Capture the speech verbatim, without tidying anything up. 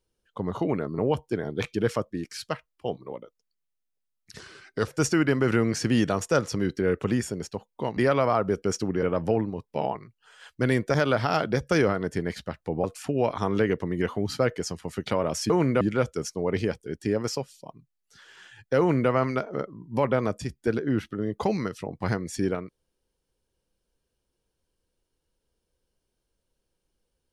konventionen. Men återigen, räcker det för att bli expert på området? Efter studien blev Rung civilanställd som utredare polisen i Stockholm. Del av arbetet bestod i att våld mot barn. Men inte heller här, detta gör henne till en expert på valt få handläggare på Migrationsverket som får förklara asylrättens snårigheter i tv-soffan. Jag undrar vem, var denna titel ursprungligen kommer ifrån på hemsidan.